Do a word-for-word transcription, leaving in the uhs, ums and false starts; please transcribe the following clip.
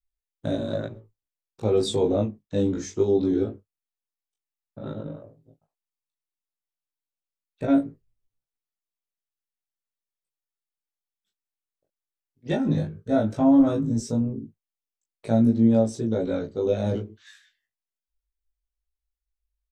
Ee, Parası olan en güçlü oluyor. Ee, yani, yani, yani tamamen insanın kendi dünyasıyla alakalı. Eğer